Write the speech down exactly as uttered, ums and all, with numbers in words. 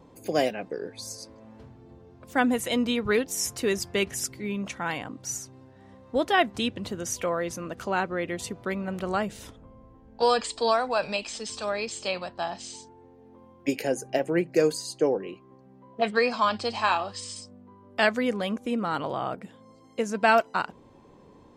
Flaniverse. From his indie roots to his big screen triumphs. We'll dive deep into the stories and the collaborators who bring them to life. We'll explore what makes the stories stay with us. Because every ghost story, every haunted house, every lengthy monologue is about us.